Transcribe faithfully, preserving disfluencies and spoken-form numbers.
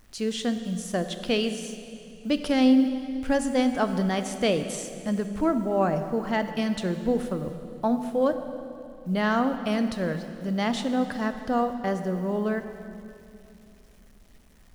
Tucson, in such case, became President of the United States, and the poor boy who had entered Buffalo on foot now entered the national capital as the ruler